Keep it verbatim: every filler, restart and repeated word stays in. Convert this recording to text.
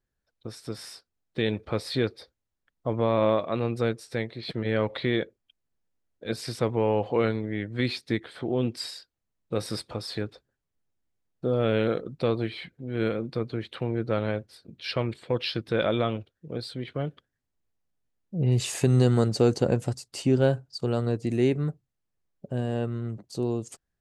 dass das denen passiert. Aber andererseits denke ich mir, ja, okay, es ist aber auch irgendwie wichtig für uns, dass es passiert. Äh, dadurch, wir, dadurch tun wir dann halt schon Fortschritte erlangen. Weißt du, wie ich meine? Ich finde, man sollte einfach die Tiere, solange die leben, ähm, so